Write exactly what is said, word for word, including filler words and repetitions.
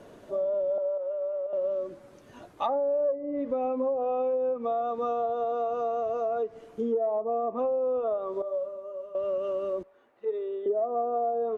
Ai ba ma ma ma ya ba ma ma